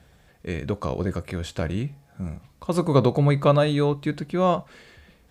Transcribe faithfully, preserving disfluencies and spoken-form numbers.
えー、どっかお出かけをしたり、うん、家族がどこも行かないよっていう時は、